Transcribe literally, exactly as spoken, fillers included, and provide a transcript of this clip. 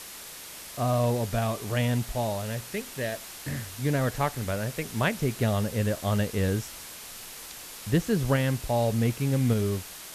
Oh, about Rand Paul. And I think that you and I were talking about it. I think my take on it, on it is this is Rand Paul making a move